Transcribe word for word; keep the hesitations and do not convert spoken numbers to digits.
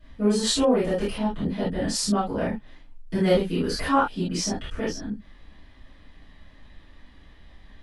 There was a story that the captain had been a smuggler, and that if he was caught, he'd be sent to prison.